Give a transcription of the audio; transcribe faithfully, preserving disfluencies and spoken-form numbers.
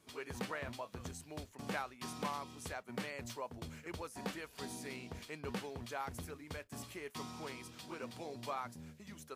with his grandmother. Just moved from Cali, his mom was having man trouble. It was a different scene in the boondocks till he met this kid from Queens with a boombox. He used to